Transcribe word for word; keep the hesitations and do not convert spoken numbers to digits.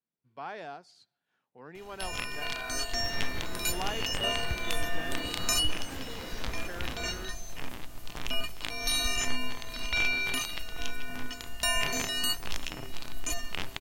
by us, or anyone else for that matter, in light of the events, characters,